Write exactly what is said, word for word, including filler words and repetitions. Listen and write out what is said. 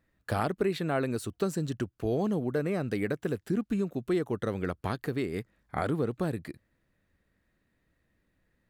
Corporation ஆளுங்க சுத்தம் செஞ்சுட்டு போன உடனே அந்த இடத்துல திருப்பியும் குப்பைய கொட்டுறவங்கள பாக்கவே அருவருப்பா இருக்கு.